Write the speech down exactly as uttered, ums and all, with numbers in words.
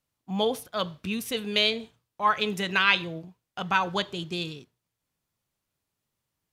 most abusive men are in denial about what they did.